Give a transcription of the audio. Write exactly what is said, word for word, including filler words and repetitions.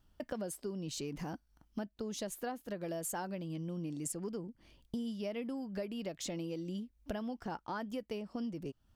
ಮಾದಕ ವಸ್ತು ನಿಷೇಧ ಮತ್ತು ಶಸ್ತ್ರಾಸ್ತ್ರಗಳ ಸಾಗಣೆಯನ್ನು ನಿಲ್ಲಿಸುವುದು ಈ ಎರಡೂ ಗಡಿ ರಕ್ಷಣೆಯಲ್ಲಿ ಪ್ರಮುಖ ಆದ್ಯತೆ ಹೊಂದಿವೆ.